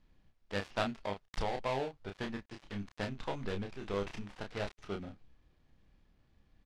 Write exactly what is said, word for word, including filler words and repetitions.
Der Standort Zorbau befindet sich im Zentrum der mitteldeutschen Verkehrsströme.